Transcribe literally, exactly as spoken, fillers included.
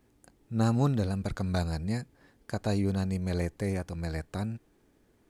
Namun dalam perkembangannya, kata Yunani melete atau meletan